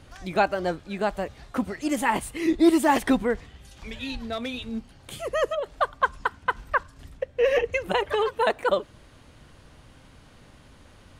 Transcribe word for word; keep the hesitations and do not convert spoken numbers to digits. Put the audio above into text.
You got the, you got the, Cooper, eat his ass! Eat his ass, Cooper! I'm eating, I'm eating. Back up, back up.